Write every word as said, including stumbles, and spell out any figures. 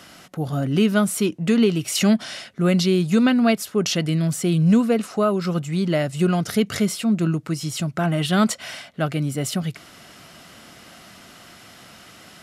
Pour l'évincer de l'élection, l'O N G Human Rights Watch a dénoncé une nouvelle fois aujourd'hui la violente répression de l'opposition par la junte. L'organisation